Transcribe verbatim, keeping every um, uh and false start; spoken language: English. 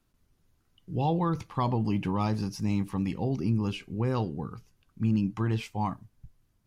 Walworth probably derives its name from the Old English "Wale worth", meaning British farm.